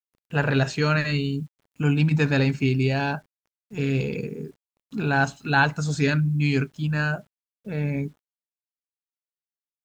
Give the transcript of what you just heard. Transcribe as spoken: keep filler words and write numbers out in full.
las relaciones y los límites de la infidelidad, eh, las- la alta sociedad neoyorquina, eh,